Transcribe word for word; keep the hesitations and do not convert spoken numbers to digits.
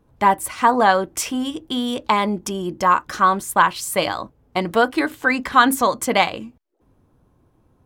That's hello, T E N D dot com slash sale. And book your free consult today.